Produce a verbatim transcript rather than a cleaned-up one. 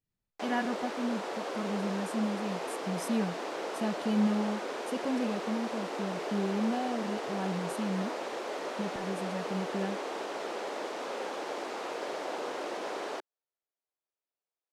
Era ropa como, po por decirlo así, no sé, exclusiva, o sea, que no se conseguía como en cualquier tienda o re o almacén, ¿no? Me parece, o sea, como que era